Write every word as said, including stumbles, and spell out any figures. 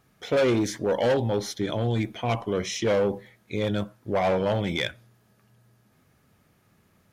plays were almost the only popular show in Wallonia.